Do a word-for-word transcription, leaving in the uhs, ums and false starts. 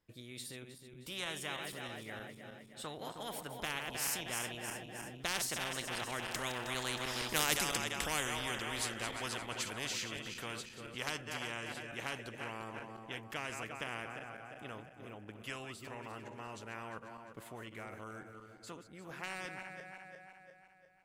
he used to. Diaz out for the year. So off the bat, you see that. I mean, Bassett, I don't think was a hard thrower, really. You know, I think the prior year, the reason that wasn't much of an issue is because you had Diaz, you had DeGrom, you had guys like that. You know, you know, McGill was throwing one hundred miles an hour before he got hurt. So you had